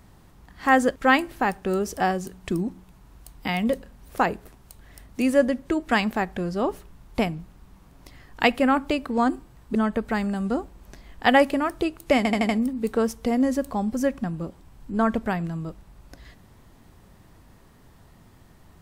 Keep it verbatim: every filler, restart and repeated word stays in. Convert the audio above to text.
has prime factors as two and five. These are the two prime factors of ten. I cannot take one, not a prime number, and I cannot take ten because ten is a composite number, not a prime number.